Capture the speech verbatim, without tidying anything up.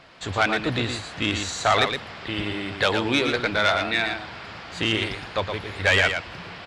Subhan itu disalib, didahului oleh kendaraannya si Taufik Hidayat.